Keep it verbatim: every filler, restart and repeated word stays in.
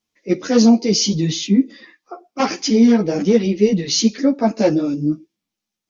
est présenté ci-dessus à partir d'un dérivé de cyclopentanone.